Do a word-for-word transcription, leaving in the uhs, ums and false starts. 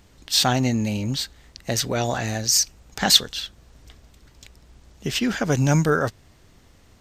sign-in names as well as passwords. If you have a number of